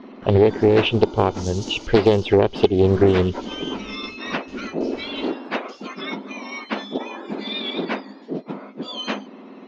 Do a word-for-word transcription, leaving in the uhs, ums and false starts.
and Recreation Department presents Rhapsody in Green.